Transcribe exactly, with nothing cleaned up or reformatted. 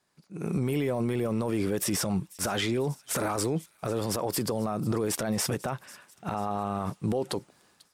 milión, milión nových vecí som zažil zrazu a zrazu som sa ocitol na druhej strane sveta a bol to